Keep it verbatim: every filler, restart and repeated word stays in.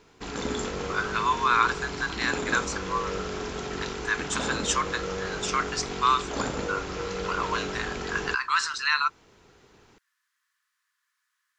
اللي هو عارف انت اللي هي الجرافس، اللي هو انت بتشوف الشورت الشورتست باث والاول الالجوريزمز اللي هي